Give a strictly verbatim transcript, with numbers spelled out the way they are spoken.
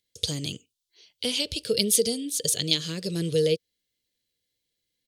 planning. A happy coincidence, as Anja Hagemann will later